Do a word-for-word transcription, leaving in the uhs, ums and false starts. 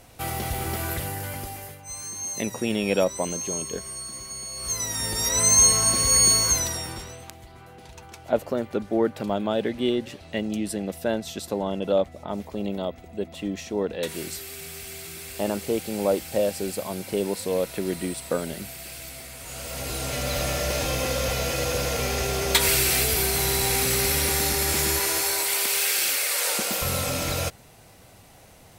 and cleaning it up on the jointer. I've clamped the board to my miter gauge, and using the fence just to line it up, I'm cleaning up the two short edges. And I'm taking light passes on the table saw to reduce burning.